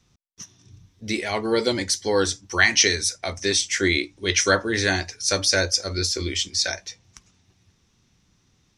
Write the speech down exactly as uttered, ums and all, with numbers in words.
The algorithm explores "branches" of this tree which represent subsets of the solution set.